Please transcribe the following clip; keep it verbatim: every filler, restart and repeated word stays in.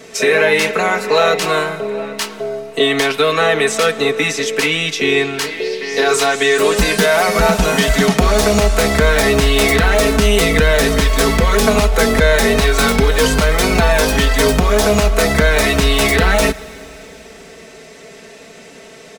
Серо и прохладно, и между нами сотни тысяч причин. Я заберу тебя обратно. Ведь любовь, она такая, не играет, не играет. Ведь любовь, она такая, не забудешь, вспоминает. Ведь любовь, она такая, не играет.